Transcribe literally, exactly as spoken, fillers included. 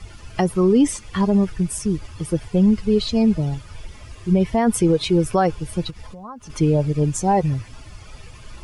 as the least atom of conceit is a thing to be ashamed of. You may fancy what she was like with such a quantity of it inside her.